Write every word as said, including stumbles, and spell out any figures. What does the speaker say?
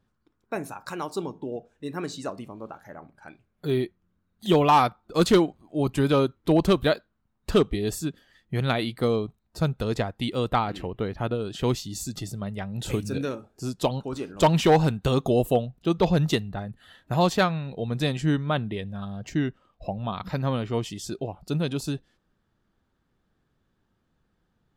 办法看到这么多，连他们洗澡的地方都打开让我们看。诶、欸，有啦，而且我觉得多特比较特别的是，原来一个算德甲第二大的球队，他、嗯、的休息室其实蛮阳春的，欸、真的，就是装装修很德国风，就都很简单。然后像我们之前去曼联啊，去皇马看他们的休息室，哇，真的就是